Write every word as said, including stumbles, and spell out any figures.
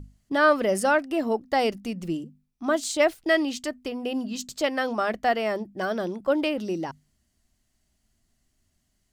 ನಾವ್ ರೆಸಾರ್ಟ್‌ಗೆ ಹೋಗ್ತಾ ಇರ್ತಿದ್ವಿ ಮತ್ ಶೆಫ್ ನನ್ ಇಷ್ಟದ್ ತಿಂಡಿನ್ ಇಷ್ಟ್ ಚೆನ್ನಾಗ್ ಮಾಡ್ತಾರೆ ಅಂತ ನಾನ್ ಅನ್ಕೊಂಡೇ ಇರ್ಲಿಲ್ಲ.